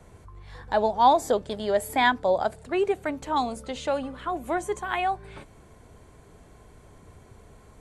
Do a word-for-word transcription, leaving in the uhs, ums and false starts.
I will also give you a sample of three different tones to show you how versatile